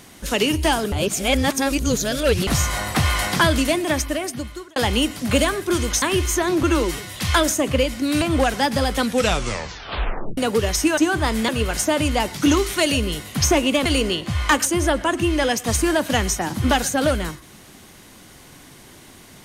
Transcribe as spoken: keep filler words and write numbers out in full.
Oferir-te el més net sabitus en l'ollips. El divendres tres d'octubre a la nit, gran producció Nights and Groove, el secret ben guardat de la temporada. Inauguració d'aniversari de Club Fellini. Seguirem Fellini. Accés al pàrquing de l'Estació de França, Barcelona.